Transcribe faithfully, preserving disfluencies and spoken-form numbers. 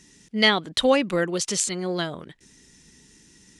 Now the toy bird was to sing alone.